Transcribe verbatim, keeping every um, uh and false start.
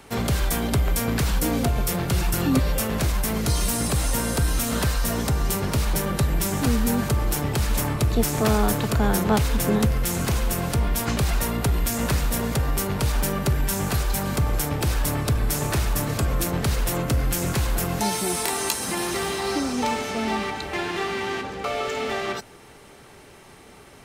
Типа такая бархатная.